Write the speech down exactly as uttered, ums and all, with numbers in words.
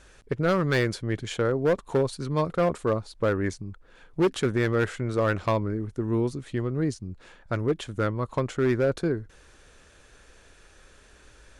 It now remains for me to show what course is marked out for us by reason, which of the emotions are in harmony with the rules of human reason, and which of them are contrary thereto.